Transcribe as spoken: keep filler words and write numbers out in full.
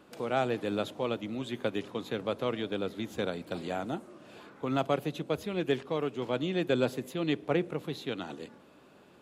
Corale della Scuola di Musica del Conservatorio della Svizzera Italiana, con la partecipazione del coro giovanile della sezione preprofessionale.